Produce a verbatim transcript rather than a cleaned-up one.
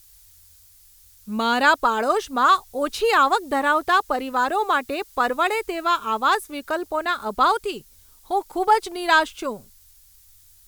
મારા પાડોશમાં ઓછી આવક ધરાવતા પરિવારો માટે પરવડે તેવા આવાસ વિકલ્પોના અભાવથી હું ખૂબ જ નિરાશ છું.